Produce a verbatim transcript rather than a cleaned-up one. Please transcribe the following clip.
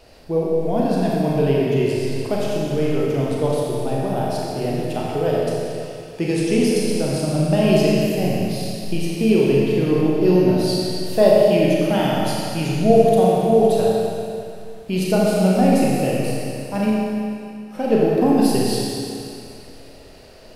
Well, why doesn't everyone believe in Jesus? A question the reader of John's Gospel may well ask at the end of chapter eight. Because Jesus has done some amazing things. He's healed incurable illness, fed huge crowds, he's walked on water. He's done some amazing things and incredible promises.